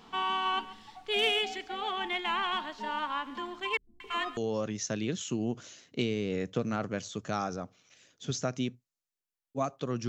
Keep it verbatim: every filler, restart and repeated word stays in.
o risalire su e tornare verso casa. Sono stati quattro giorni